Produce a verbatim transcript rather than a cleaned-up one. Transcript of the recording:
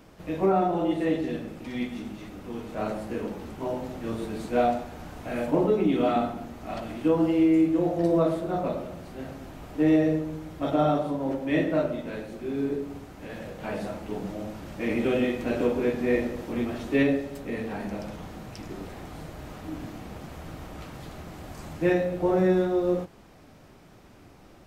これはあのにせんいちねんのじゅういちにちの同時多発テロの様子ですが、この時には非常に情報が少なかったんですね。でまたそのメンタルに対する対策等も非常に立て遅れておりまして、大変だったと聞いてございます。でこれ